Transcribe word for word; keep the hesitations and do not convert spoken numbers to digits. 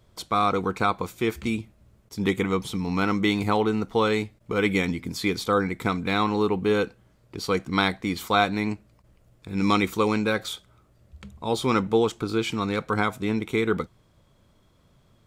spot over top of fifty. It's indicative of some momentum being held in the play. But again, you can see it starting to come down a little bit, just like the M A C D is flattening. And the money flow index, also in a bullish position on the upper half of the indicator, but